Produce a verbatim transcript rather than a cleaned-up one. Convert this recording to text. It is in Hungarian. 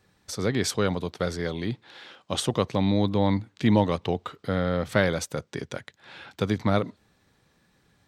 Ezt az egész folyamatot vezérli, a szokatlan módon ti magatok fejlesztettétek. Tehát itt már